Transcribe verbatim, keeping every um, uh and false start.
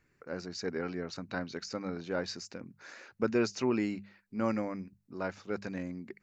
as I said earlier, sometimes external G I system, but there's truly no known life-threatening